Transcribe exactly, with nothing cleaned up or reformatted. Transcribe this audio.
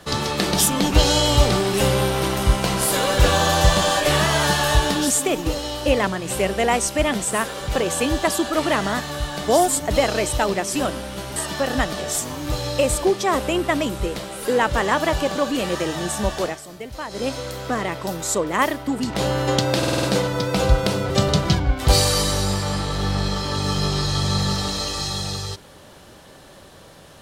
Su gloria, su gloria. Ministerio El Amanecer de la Esperanza presenta su programa Voz de Restauración. Fernández. Escucha atentamente la palabra que proviene del mismo corazón del Padre para consolar tu vida.